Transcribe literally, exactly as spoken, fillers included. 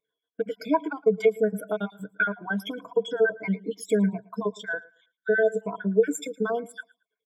But they talked about the difference of our Western culture and Eastern culture, whereas our Western mindset